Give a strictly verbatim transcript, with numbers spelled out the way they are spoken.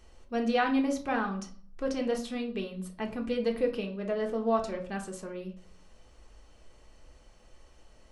When the onion is browned, put in the string beans and complete the cooking with a little water if necessary.